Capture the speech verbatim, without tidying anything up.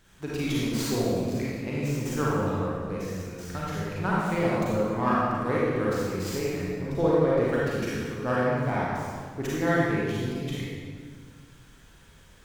The teaching of soul music in any considerable number of places in this country cannot fail to remark the great diversity of statement employed by different teachers regarding the facts which we are engaged in teaching.